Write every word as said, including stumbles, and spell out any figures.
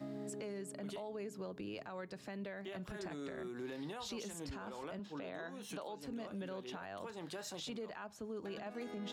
is and okay. always will be our defender and protector. Le, le lamineur, she is tough and fair, the ultimate middle child. She did absolutely everything